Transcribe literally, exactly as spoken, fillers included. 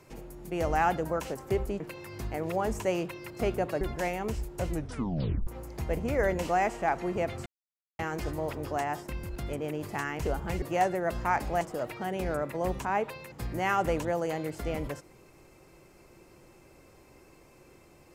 be allowed to work with fifty, and once they take up one hundred grams of material. But here in the glass shop, we have two pounds of molten glass at any time. To one hundred together of hot glass to a punny or a blowpipe, now they really understand the